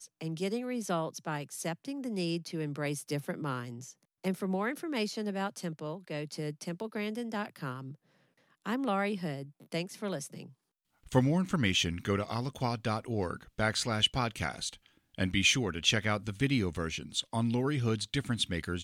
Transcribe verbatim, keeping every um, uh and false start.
and getting results by accepting the need to embrace different minds. And for more information about Temple, go to temple grandin dot com. I'm Laurie Hood. Thanks for listening. For more information, go to aliquad.org backslash podcast. And be sure to check out the video versions on Laurie Hood's Difference Makers